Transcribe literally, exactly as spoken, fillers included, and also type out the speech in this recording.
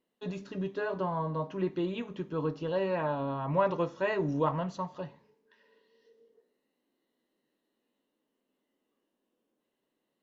de distributeurs dans, dans tous les pays où tu peux retirer à, à moindre frais ou voire même sans frais.